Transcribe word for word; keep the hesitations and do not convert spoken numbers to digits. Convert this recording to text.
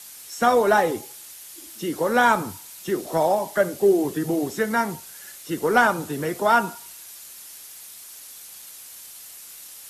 Sau này chỉ có làm chịu khó, cần cù thì bù siêng năng, chỉ có làm thì mới có ăn.